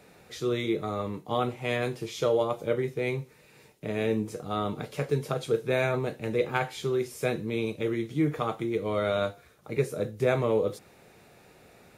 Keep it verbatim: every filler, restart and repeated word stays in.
actually um, on hand to show off everything. And um, I kept in touch with them, and they actually sent me a review copy, or a, I guess a demo of